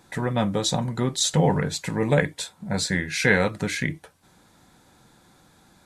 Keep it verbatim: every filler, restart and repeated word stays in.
to remember some good stories to relate as he sheared the sheep.